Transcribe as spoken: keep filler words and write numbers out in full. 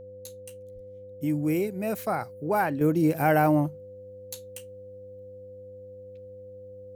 Ìwé mẹ́fà wà lórí ara wọn.